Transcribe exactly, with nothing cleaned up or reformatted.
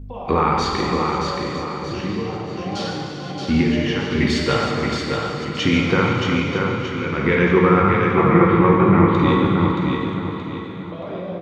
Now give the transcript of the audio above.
lásky, lásky, Ježiša Krista, Krista, číta, číta, a Geregová, Geregová,